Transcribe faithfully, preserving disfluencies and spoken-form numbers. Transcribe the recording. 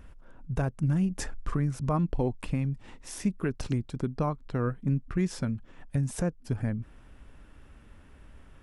That night, Prince Bumpo came secretly to the doctor in prison and said to him,